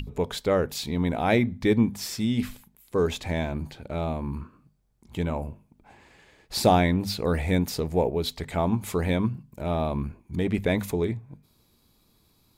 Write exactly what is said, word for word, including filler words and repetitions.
the book starts. I mean, I didn't see firsthand, um, you know, signs or hints of what was to come for him. Um, maybe thankfully.